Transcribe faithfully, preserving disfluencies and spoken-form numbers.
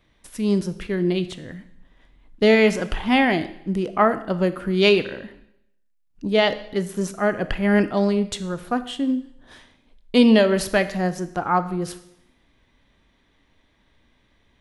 scenes of pure nature. There is apparent the art of a creator. Yet, is this art apparent only to reflection? In no respect has it the obvious